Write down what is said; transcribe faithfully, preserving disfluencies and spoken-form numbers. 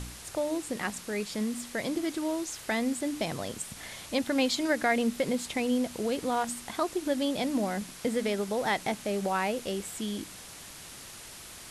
Goals and aspirations for individuals, friends, and families. Information regarding fitness training, weight loss, healthy living, and more is available at F A Y A C